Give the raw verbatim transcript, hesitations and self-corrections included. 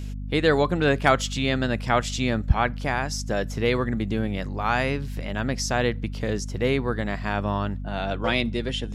Hey there, welcome to the Couch G M and the Couch G M podcast. Uh, today we're going to be doing it live, and I'm excited because today we're going to have on uh, Ryan Divish of